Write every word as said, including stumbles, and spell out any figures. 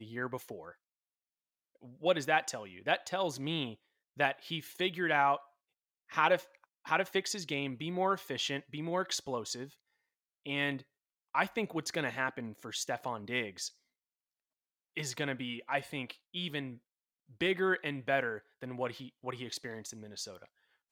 the year before. What does that tell you? That tells me that he figured out how to how to fix his game, be more efficient, be more explosive. And I think what's going to happen for Stefon Diggs is going to be, I think, even bigger and better than what he what he experienced in Minnesota.